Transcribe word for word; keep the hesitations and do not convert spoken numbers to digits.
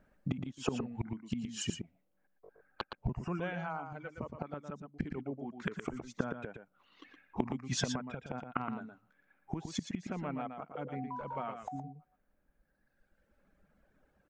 ditsong ho lokiswe. Ho hloleha ha Lefapha la tsa Bophelo bo Botle Freistata ho lokisa mathata ana ho sipisa malapa a beng ka bafu